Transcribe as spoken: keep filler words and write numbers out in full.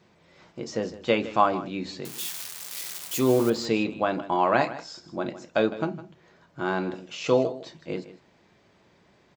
It says J five usage. Dual receive when R X, when it's open, and short is